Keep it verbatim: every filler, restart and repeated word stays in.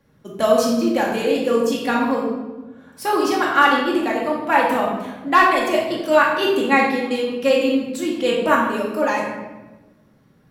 有道甚至条地咧油脂减粉。所以为什么阿玲一直甲你讲拜托，咱的这一哥一定爱经啉，加啉水，加放尿，过来